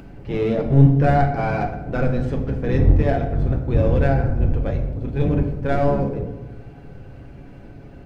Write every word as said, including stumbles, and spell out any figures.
que apunta a dar atención preferente a las personas cuidadoras de nuestro país. Nosotros tenemos registrado